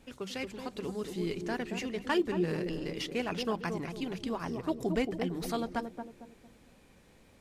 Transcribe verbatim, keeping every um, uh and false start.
كل شيء باش نحط الامور في اطار باش نمشيو لقلب الاشكال على شنو قاعدين نحكيو نحكيو على العقوبات المسلطه